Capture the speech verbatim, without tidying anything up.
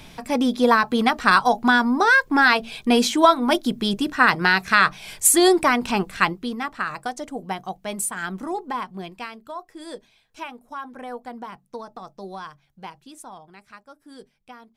คดีกีฬาปีนหน้าผาออกมามากมายในช่วงไม่กี่ปีที่ผ่านมาค่ะซึ่งการแข่งขันปีนหน้าผาก็จะถูกแบ่งออกเป็นสามรูปแบบเหมือนกันก็คือแข่งความเร็วกันแบบตัวต่อตัวแบบที่สองนะคะก็คือการ